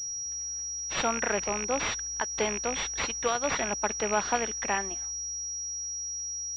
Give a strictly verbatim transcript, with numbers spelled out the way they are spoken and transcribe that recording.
Son redondos, atentos, situados en la parte baja del cráneo.